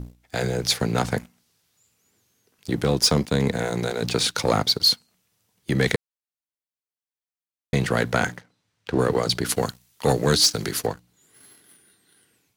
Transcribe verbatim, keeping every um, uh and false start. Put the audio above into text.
and it's for nothing. You build something and then it just collapses. You make it change right back to where it was before, or worse than before.